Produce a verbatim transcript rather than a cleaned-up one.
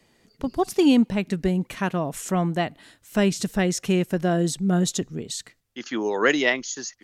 But what's the impact of being cut off from that face-to-face care for those most at risk? If you're already anxious, if